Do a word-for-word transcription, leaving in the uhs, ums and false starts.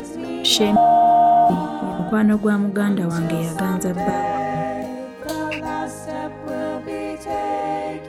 Shemi mukwano gwa muganda wange yaganza bbaawa.